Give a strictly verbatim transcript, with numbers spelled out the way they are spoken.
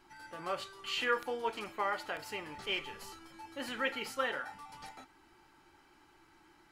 The most cheerful-looking forest I've seen in ages. This is Ricky Slater.